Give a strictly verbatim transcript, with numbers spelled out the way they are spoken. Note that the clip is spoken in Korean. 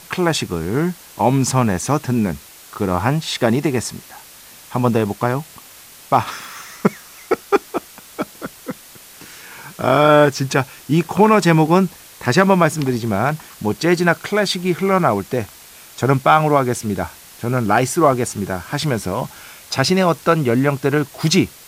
클래식을 엄선해서 듣는 그러한 시간이 되겠습니다. 한 번 더 해볼까요? 빠. 아, 진짜 이 코너 제목은 다시 한번 말씀드리지만 뭐 재즈나 클래식이 흘러나올 때 저는 빵으로 하겠습니다. 저는 라이스로 하겠습니다. 하시면서 자신의 어떤 연령대를 굳이